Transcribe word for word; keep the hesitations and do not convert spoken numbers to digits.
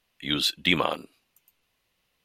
use daemon.